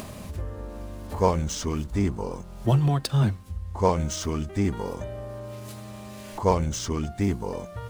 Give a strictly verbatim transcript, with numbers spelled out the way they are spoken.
Consultivo. One more time. Consultivo. Consultivo.